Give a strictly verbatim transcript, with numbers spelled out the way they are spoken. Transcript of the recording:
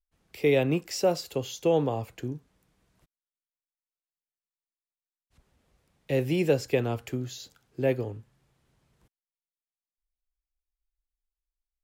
και ανοίξας το στόμα αυτού, εδίδασκεν αυτούς λέγον.